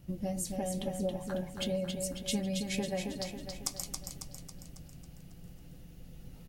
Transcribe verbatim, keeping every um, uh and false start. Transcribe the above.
best friend of Walker, James Jimmy Trivett.